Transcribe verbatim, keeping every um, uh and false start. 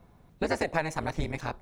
แล้วจะเสร็จภายในสามนาทีไหมครับ